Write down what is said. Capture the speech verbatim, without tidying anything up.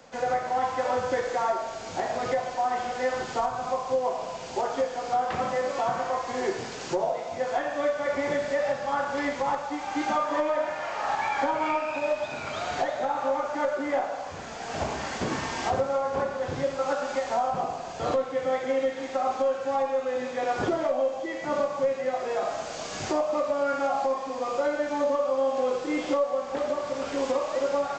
Keep on going. Come on, folks. That can't work out here. I don't know, I'd like to see him, but this is getting harder. So look at that game, he's absolutely flying there, ladies and gentlemen. Try to hold, keep number twenty up there. Stop the bar in that first shoulder. Down he goes up the long one. Three shot one, goes up to the shoulder, up to the back.